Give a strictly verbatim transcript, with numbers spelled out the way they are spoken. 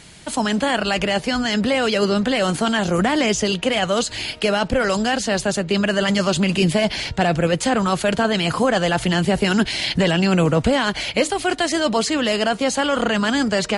Fomentar la creación de empleo y autoempleo en zonas rurales, el CREA dos, que va a prolongarse hasta septiembre del año dos mil quince para aprovechar una oferta de mejora de la financiación de la Unión Europea. Esta oferta ha sido posible gracias a los remanentes que